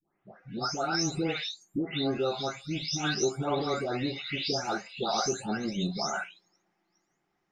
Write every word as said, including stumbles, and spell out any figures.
و برای اینکه یک نظافتچی چند اتاق را در یک شیفت هشت ساعته تمیز می‌کند.